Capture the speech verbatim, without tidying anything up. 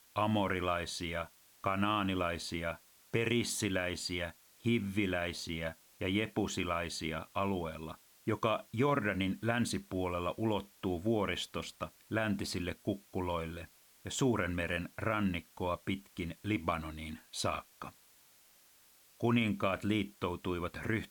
amorilaisia, kanaanilaisia, perissiläisiä, hivviläisiä ja jepusilaisia alueella, joka Jordanin länsipuolella ulottuu vuoristosta läntisille kukkuloille ja Suuren meren rannikkoa pitkin Libanoniin saakka. Kuninkaat liittoutuivat ryhtyneet